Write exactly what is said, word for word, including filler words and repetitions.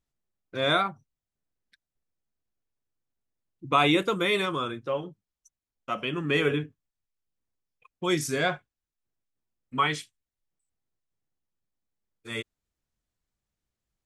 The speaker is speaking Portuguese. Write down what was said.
É, Bahia também, né, mano? Então, tá bem no meio ali. Pois é, mas